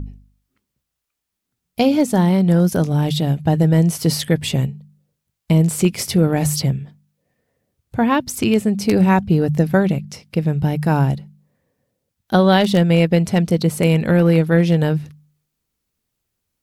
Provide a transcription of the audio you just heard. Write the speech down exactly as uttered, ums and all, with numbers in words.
Ahaziah knows Elijah by the men's description and seeks to arrest him. Perhaps he isn't too happy with the verdict given by God. Elijah may have been tempted to say an earlier version of,